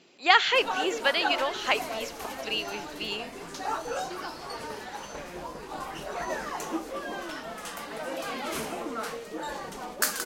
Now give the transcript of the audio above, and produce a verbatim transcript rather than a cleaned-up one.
Yeah, hype beast, but then you don't hype beast properly with me.